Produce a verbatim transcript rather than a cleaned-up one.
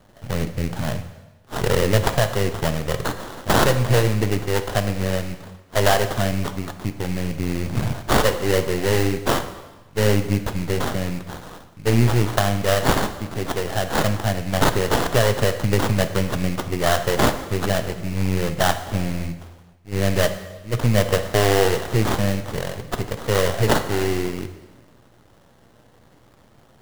in time. Uh, let's start there, Canada. Sedentary individuals coming in, a lot of times these people may be very, very deconditioned. They usually find us because they have some kind of musculoskeletal condition that brings them into the office. They've got this knee or back pain. You end up looking at the whole patient, uh, take a full history,